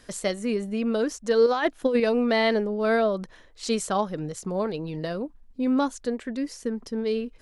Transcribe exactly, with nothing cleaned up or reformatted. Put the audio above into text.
Says he is the most delightful young man in the world. She saw him this morning, you know. You must introduce him to me.